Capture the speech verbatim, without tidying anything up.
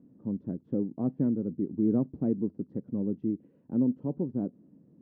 contact. So I found that a bit weird. I've played with the technology, and on top of that,